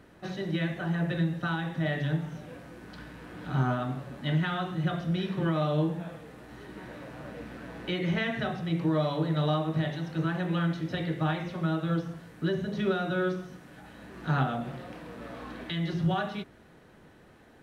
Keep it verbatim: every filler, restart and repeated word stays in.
Yes, I have been in five pageants, um, and how has it helped me grow? It has helped me grow in a lot of the pageants because I have learned to take advice from others, listen to others, um, and just watching